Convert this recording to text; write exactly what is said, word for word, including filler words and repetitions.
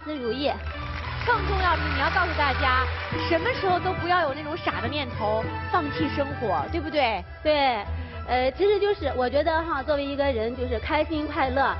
思如意。更重要的是，你要告诉大家，什么时候都不要有那种傻的念头，放弃生活，对不对？对，呃，其实就是我觉得哈，作为一个人，就是开心快乐。